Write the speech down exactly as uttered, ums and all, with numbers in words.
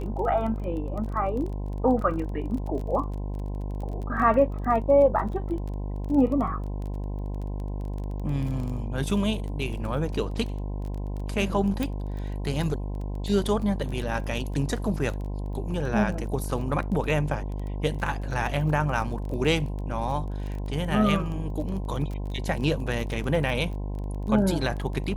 của em thì em thấy ưu và nhược điểm của, của hai cái hai cái bản chất ấy như thế nào? Uhm, nói chung ấy, để nói về kiểu thích hay không thích thì em vẫn chưa chốt nha, tại vì là cái tính chất công việc cũng như là ừ. cái cuộc sống nó bắt buộc em phải, hiện tại là em đang là một cú đêm đó, thế nên là ừ. em cũng có những cái trải nghiệm về cái vấn đề này ấy. Còn ừ. chị là thuộc cái tip